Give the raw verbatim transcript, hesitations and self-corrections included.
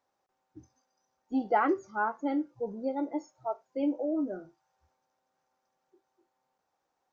Die ganz Harten probieren es trotzdem ohne.